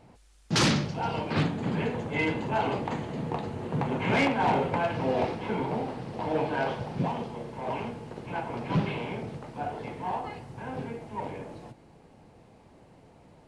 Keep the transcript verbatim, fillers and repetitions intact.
This is Salome. The train now is platform two, calls at Barnstable Pond, Clapham Junction, Battersea Park, and Victoria.